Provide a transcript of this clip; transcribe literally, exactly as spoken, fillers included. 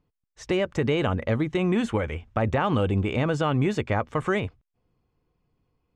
Stay up to date on everything newsworthy by downloading the Amazon Music app for free.